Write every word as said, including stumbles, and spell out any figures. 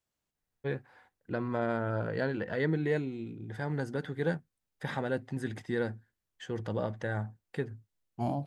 لما يعني الايام اللي هي اللي فيها مناسبات وكده، في حملات تنزل كتيره، شرطه بقى بتاع كده. اه